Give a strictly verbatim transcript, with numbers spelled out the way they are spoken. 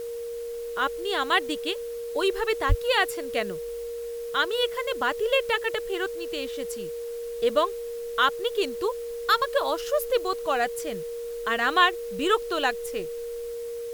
আপনি আমার দিকে ওইভাবে তাকিয়ে আছেন কেন? আমি এখানে বাতিলের টাকাটা ফেরত নিতে এসেছি এবং আপনি কিন্তু আমাকে অস্বস্তি বোধ করাচ্ছেন আর আমার বিরক্ত লাগছে।